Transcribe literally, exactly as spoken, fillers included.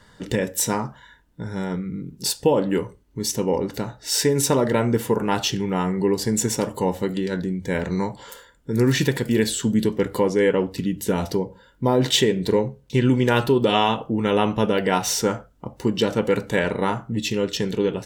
altezza, ehm, spoglio questa volta, senza la grande fornace in un angolo, senza i sarcofagi all'interno. Non riuscite a capire subito per cosa era utilizzato, ma al centro, illuminato da una lampada a gas appoggiata per terra vicino al centro della